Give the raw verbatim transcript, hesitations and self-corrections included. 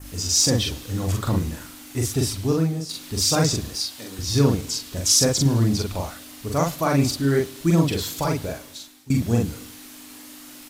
is essential in overcoming them. It's this willingness, decisiveness, and resilience that sets Marines apart. With our fighting spirit, we don't just fight battles, we win them.